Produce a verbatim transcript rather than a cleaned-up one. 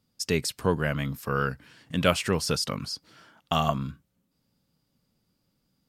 stakes programming for industrial systems. Um,